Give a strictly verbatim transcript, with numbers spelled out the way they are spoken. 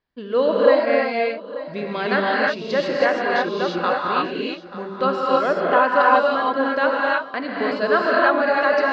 लोक रे हे विमानांत म्हशीच्या सिटार बशिल्लो खापरी म्हूण तो सरळ ताजो अपमान करता आनी बसना म्हणटा मरे ताच्या